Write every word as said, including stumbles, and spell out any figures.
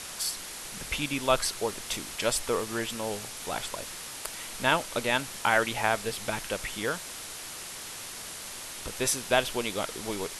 the P D Lux or the two, just the original flashlight. Now, again, I already have this backed up here, but this is that is what you got. What